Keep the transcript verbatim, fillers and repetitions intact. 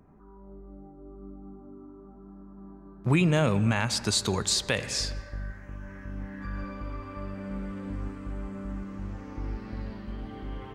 We know mass distorts space.